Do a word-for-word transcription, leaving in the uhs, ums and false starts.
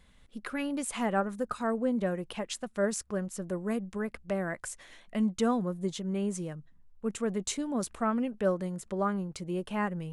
He craned his head out of the car window to catch the first glimpse of the red brick barracks and dome of the gymnasium, which were the two most prominent buildings belonging to the academy.